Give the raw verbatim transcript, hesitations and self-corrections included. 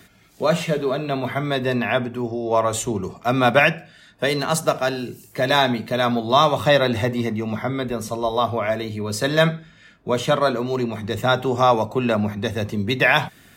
وأشهد أن محمدا عبده ورسوله. أما بعد، فإن أصدق الكلام كلام الله، وخير الهدي هدي محمد صلى الله عليه وسلم، وشر الأمور محدثاتها، وكل محدثة بدعة،